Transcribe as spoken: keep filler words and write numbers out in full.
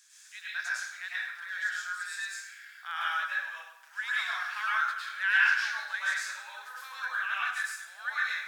Due to necessary and prepared services uh, that will bring our heart to a natural place of overflow where God gets the glory.